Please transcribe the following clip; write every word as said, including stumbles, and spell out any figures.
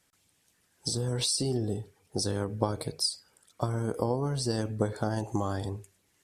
They're silly, their buckets are over there behind mine.